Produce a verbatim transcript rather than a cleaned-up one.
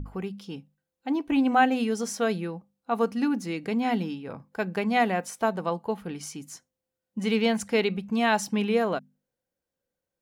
у реки. Они принимали ее за свою, а вот люди гоняли ее, как гоняли от стада волков и лисиц. Деревенская ребятня осмелела.